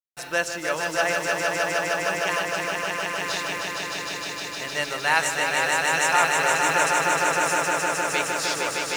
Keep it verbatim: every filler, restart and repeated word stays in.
Bless you, your whole life. And then the last thing is,